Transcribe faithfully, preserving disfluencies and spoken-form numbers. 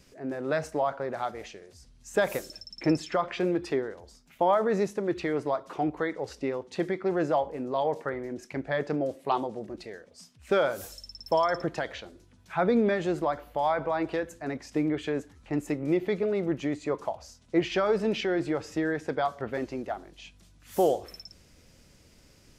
and they're less likely to have issues. Second, construction materials. Fire-resistant materials like concrete or steel typically result in lower premiums compared to more flammable materials. Third, fire protection. Having measures like fire blankets and extinguishers can significantly reduce your costs. It shows insurers you're serious about preventing damage. Fourth,